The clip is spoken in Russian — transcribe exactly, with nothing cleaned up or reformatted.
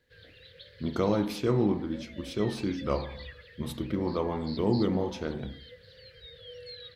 Николай Всеволодович уселся и ждал. Наступило довольно долгое молчание.